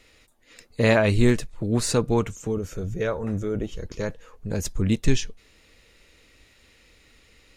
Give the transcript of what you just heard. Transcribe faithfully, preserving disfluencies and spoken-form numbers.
Er erhielt Berufsverbot, wurde für wehrunwürdig erklärt und als politisch